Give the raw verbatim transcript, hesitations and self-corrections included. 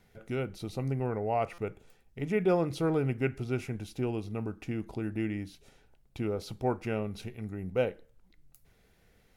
good. So something we're going to watch. But A J Dillon certainly in a good position to steal those number two clear duties to uh, support Jones in Green Bay.